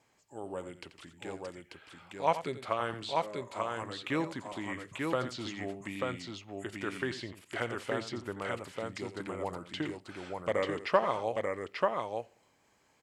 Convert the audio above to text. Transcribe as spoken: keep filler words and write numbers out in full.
or whether to plead guilty. Or whether to plead guilty. Oftentimes, oftentimes, uh, on a guilty plea, on a guilty offenses plea, will be, offenses will if they're facing ten offenses, they might have to plead guilty to one or two. But at a trial, but at a trial,